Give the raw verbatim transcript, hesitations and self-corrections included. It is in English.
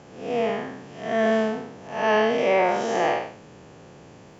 Yeah. Uh, uh, yeah.